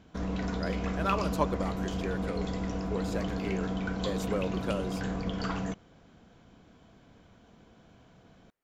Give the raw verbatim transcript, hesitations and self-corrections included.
right? And I want to talk about Chris Jericho for a second here as well, because